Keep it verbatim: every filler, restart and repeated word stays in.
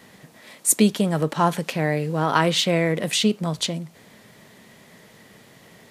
speaking of apothecary while I shared of sheep mulching.